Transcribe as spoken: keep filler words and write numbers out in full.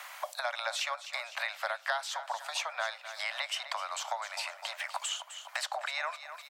La relación entre el fracaso profesional y el éxito de los jóvenes científicos. Descubrieron